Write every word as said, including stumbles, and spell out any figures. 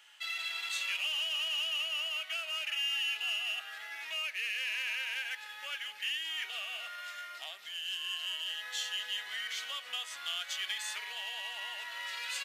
Назначенный срок.